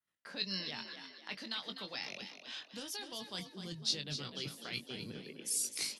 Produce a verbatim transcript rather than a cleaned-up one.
Couldn't Yeah. I could not look away. Those are both, like, legitimately frightening movies.